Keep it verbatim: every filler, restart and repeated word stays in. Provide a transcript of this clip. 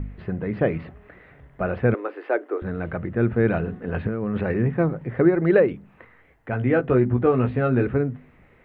sesenta y seis, para ser más exactos, en la capital federal, en la ciudad de Buenos Aires, es Javier Milei, candidato a diputado nacional del Frente